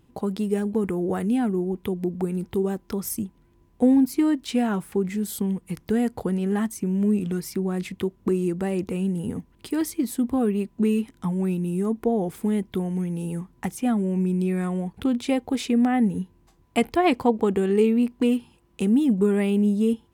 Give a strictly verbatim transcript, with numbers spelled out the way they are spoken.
ẹ̀kọ́ gíga gbọ́dọ̀ wà ní àrọ́wọ́tó gbogbo ẹni tó bá tọ́ sí. Ohun tí ó jẹ́ àfojúsùn ètò ẹ̀kọ́ ni láti mú ìlọsíwájú tó péye bá ẹ̀dá ènìyàn, kí ó sì túbọ̀ rí i pé àwọn ènìyàn bọ̀wọ̀ fún ẹ̀tọ́ ọmọ ènìyàn àti àwọn òmìnira wọn tó jẹ́ kóṣeémánìí. Ètò ẹ̀kọ́ gbọ́dọ̀ lè rí i pé ẹ̀mí ìgbọ́ra ẹni yé,